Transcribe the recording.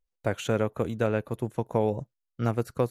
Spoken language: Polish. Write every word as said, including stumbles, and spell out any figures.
Tak szeroko i daleko tu wokoło, nawet kot